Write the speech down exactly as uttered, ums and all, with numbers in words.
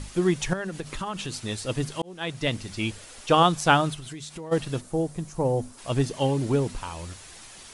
the return of the consciousness of his own identity, John Silence was restored to the full control of his own willpower.